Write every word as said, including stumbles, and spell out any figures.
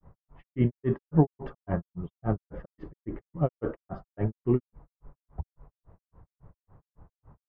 She nodded several times, and her face became overcast and gloomy.